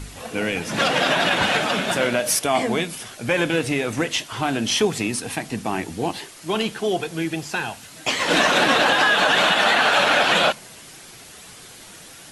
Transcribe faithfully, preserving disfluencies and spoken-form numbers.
There is. So let's start with availability of rich Highland shorties affected by what? Ronnie Corbett moving south.